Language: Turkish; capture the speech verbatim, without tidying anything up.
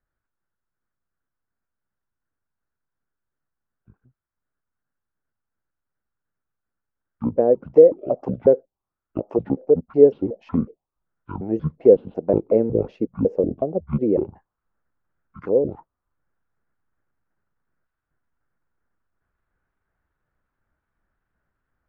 Belki de atılacak atılacakları piyasa, şey, müzik piyasası. Ben en vahşi piyasalardan da biri yani. Doğru.